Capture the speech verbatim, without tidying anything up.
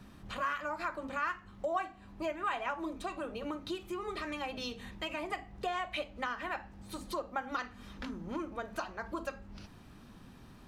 พระแล้วค่ะคุณพระโอ๊ยเวียนไม่ไหวแล้วมึงช่วยกูเดี๋ยวนี้มึงคิดสิว่ามึงทำยังไงดีในการที่จะแก้เผ็ดหนาให้แบบสุดๆมันๆวันจันทร์นะกูจะ